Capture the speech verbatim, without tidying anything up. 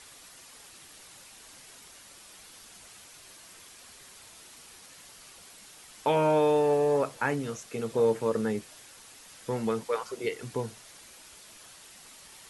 Oh, años que no juego Fortnite. Fue un buen juego en su tiempo.